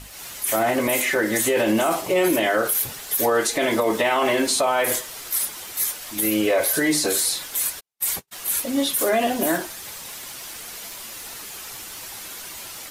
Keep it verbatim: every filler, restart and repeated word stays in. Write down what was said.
Trying to make sure you get enough in there where it's going to go down inside the uh, creases. And just bring it in there.